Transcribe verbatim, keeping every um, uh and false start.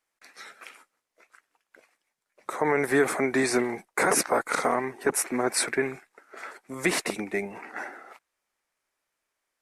Kommen wir von diesem Kasper-Kram jetzt mal zu den wichtigen Dingen.